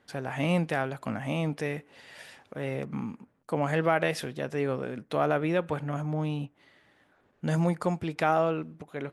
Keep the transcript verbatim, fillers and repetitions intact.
O sea, la gente, hablas con la gente. eh, Como es el bar, eso, ya te digo, de toda la vida, pues no es muy, no es muy complicado el- porque los